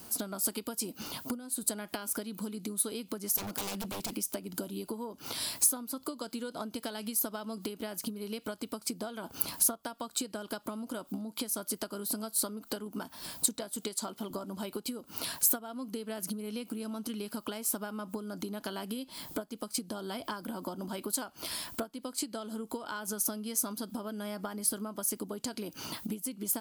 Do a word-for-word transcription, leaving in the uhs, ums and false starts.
नसकेपछि पुनः सूचना टाँस गरी भोलि दिउँसो एक बजेसम्मका लागि बैठक स्थगित गरिएको हो। संसदको गतिरोध अन्त्यका लागि सभामुख देवराज घिमिरेले प्रतिपक्षी दल र सत्तापक्षीय दलका प्रमुख र मुख्य सचेतकहरूसँग संयुक्त रूपमा छुट्टा छुट्टै छलफल गर्नुभएको थियो। सभामुख देवराज घिमिरेले गृहमन्त्री लेखकलाई सभामा बोल्न दिनका लागि प्रतिपक्षी दललाई आग्रह गर्नुभएको छ। प्रतिपक्षी दलहरूको आज संघीय संसद भवन नयाँ बानेश्वरमा बसेको बैठकले भिजिट भिसा